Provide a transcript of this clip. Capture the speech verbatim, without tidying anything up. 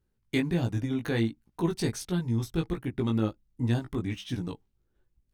എന്റെ അതിഥികൾക്കായി കുറച്ച് extra news paper കിട്ടുമെന്ന് ഞാൻ പ്രതീക്ഷിച്ചിരുന്നു.